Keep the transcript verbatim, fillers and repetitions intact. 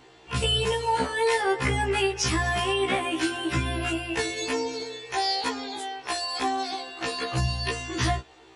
तीनों लोक में छाई रही है।